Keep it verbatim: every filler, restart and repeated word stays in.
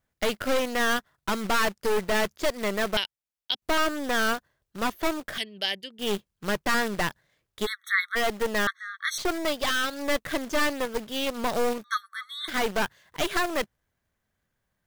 ꯑꯩꯈꯣꯏꯅ ꯑꯝꯕꯥꯇꯨꯔꯗ ꯆꯠꯅꯅꯕ ꯑꯄꯥꯝꯅ ꯃꯐꯝ ꯈꯟꯕ ꯑꯗꯨꯒꯤ ꯃꯇꯥꯡꯗ ꯀꯦꯕ ꯗ꯭ꯔꯥꯏꯚꯔ ꯑꯗꯨꯅ ꯑꯁꯨꯝꯅ ꯌꯥꯝꯅ ꯈꯟꯖꯥꯟꯅꯕꯒꯤ ꯃꯑꯣꯡ ꯇꯧꯒꯅꯤ ꯍꯥꯏꯕ ꯑꯩꯍꯥꯛꯅ